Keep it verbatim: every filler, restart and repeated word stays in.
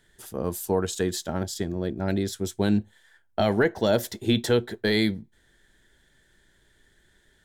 of Florida State's dynasty in the late nineties was when uh, Rick left. He took a